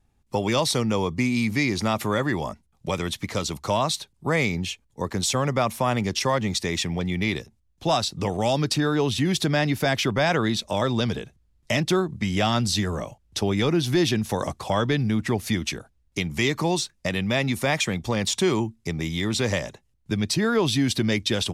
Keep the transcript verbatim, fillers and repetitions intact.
But we also know a B E V is not for everyone, whether it's because of cost, range, or concern about finding a charging station when you need it. Plus, the raw materials used to manufacture batteries are limited. Enter Beyond Zero, Toyota's vision for a carbon-neutral future. In vehicles and in manufacturing plants, too, in the years ahead. The materials used to make just